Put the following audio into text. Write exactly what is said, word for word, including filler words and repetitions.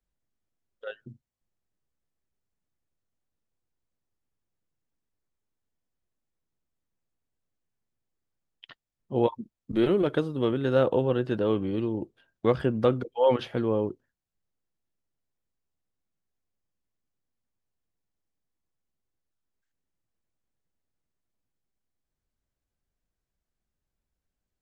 هو بيقولوا لا كاسا دي بابيل ده اوفر ريتد قوي، بيقولوا واخد ضجة، هو مش حلو قوي.